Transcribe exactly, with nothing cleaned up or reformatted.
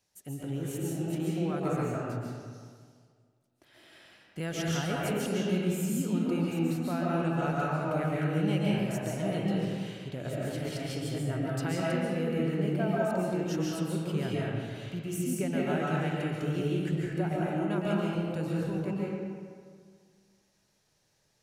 in Dresden im Februar gesandt. Der Streit zwischen der B B C und dem Fußballmoderator Gary Lineker ist beendet. Wie der öffentlich-rechtliche Sender mitteilte, werde Lineker auf den Bildschirm zurückkehren. B B C-Generaldirektor Davey kündigte eine unabhängige Untersuchung der